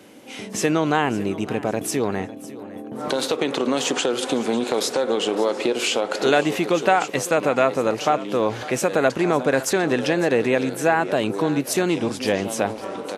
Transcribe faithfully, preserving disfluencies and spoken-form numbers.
se non anni di preparazione. Ten stopień trudności przede wszystkim wynikał z tego, że była pierwsza... La difficoltà è stata data dal fatto che è stata la prima operazione del genere realizzata in condizioni d'urgenza.